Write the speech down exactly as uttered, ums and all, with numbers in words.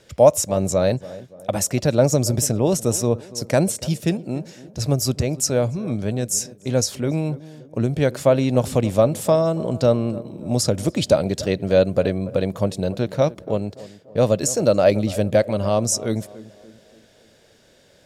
Sportsmann sein. Aber es geht halt langsam so ein bisschen los, dass so, so ganz tief hinten, dass man so denkt, so ja, hm, wenn jetzt Elas Flüggen Olympia-Quali noch vor die Wand fahren und dann muss halt wirklich da angetreten werden bei dem, bei dem Continental Cup. Und ja, was ist denn dann eigentlich, wenn Bergmann Harms irgendwie